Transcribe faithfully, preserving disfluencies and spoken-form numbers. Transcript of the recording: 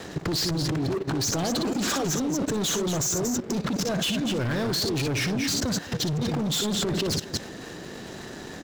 é possível para o Estado e fazer uma transformação equitativa, né? Ou seja, justa, que dê condições para que as